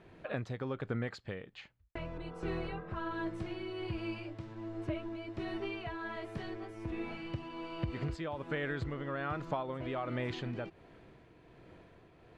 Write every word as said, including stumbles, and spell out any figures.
and take a look at the mix page. Take me to your party. Take me through the ice in the street. You can see all the faders moving around following the automation that